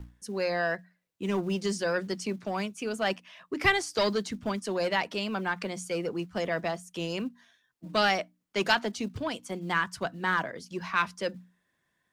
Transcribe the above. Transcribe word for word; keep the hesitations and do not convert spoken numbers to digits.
where, you know, we deserved the two points. He was like, we kind of stole the two points away that game. I'm not going to say that we played our best game, but they got the two points, and that's what matters. You have to